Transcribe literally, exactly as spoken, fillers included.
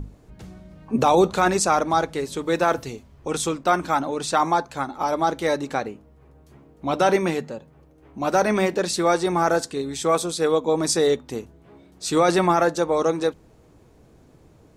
दाऊद खान इस आरमार के सूबेदार थे और सुल्तान खान और शामाद खान आरमार के अधिकारी। मदारी मेहतर मदारी मेहतर शिवाजी महाराज के विश्वासु सेवकों में से एक थे। शिवाजी महाराज जब औरंगजेब